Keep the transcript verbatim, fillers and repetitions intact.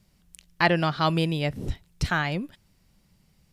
I don't know how manyth time.